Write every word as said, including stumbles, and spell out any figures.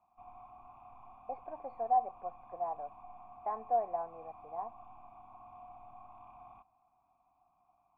Es profesora de postgrados, tanto en la Universidad